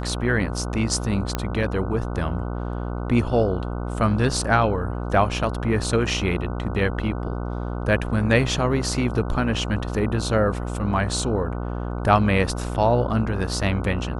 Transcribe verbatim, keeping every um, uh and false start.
experience these things together with them, behold, from this hour thou shalt be associated to their people, that when they shall receive the punishment they deserve from my sword, thou mayest fall under the same vengeance.